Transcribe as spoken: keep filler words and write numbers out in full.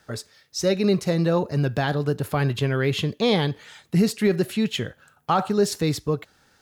Sega Nintendo and the battle that defined a generation, and the history of the future, Oculus, Facebook,